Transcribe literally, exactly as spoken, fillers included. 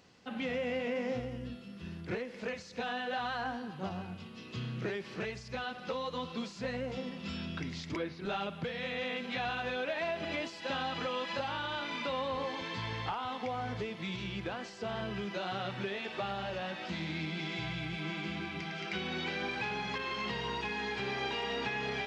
También refresca el alma, refresca todo tu ser. Cristo es la peña de Oreb que está brotando, agua de vida saludable para ti.